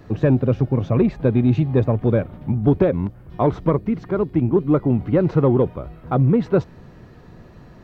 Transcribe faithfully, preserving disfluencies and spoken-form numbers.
Un centre sucursalista dirigit des del poder. Votem els partits que han obtingut la confiança d'Europa, amb més de